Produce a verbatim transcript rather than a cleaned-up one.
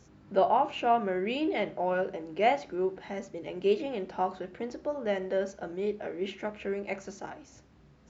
The offshore marine and oil and gas group has been engaging in talks with principal lenders amid a restructuring exercise